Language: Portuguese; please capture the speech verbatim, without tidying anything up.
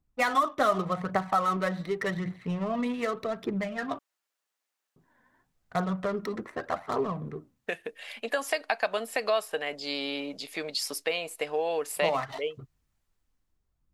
E anotando, você tá falando as dicas de filme e eu tô aqui bem ano- anotando tudo que você tá falando. Então, você, acabando, você gosta, né, de, de filme de suspense, terror, série também? Gosto.